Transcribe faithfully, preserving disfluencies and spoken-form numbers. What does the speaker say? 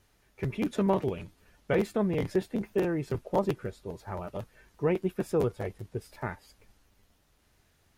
Computer modeling, based on the existing theories of quasicrystals, however, greatly facilitated this task.